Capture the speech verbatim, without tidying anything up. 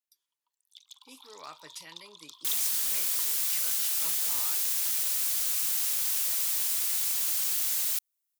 He grew up attending the East Maiden Church of God.